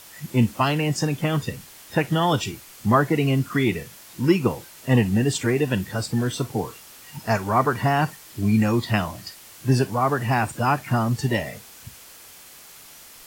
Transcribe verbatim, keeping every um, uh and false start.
in finance and accounting, technology, marketing and creative, legal, and administrative and customer support. At Robert Half, we know talent. Visit robert half dot com today.